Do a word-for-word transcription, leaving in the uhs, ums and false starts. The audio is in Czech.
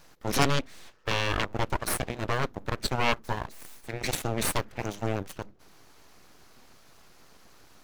tvoření a bude to asi i nadále pokračovat a tím, že souvisí rozvojem